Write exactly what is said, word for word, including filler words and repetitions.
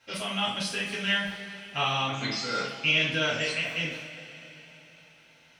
if I'm not mistaken there. Um, I think so. And, uh, and, and